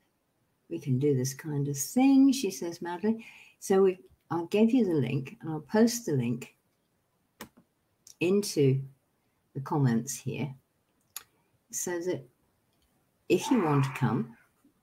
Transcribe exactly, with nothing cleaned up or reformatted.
We can do this kind of thing, she says madly. So we, I'll give you the link, and I'll post the link into the comments here, so that if you want to come,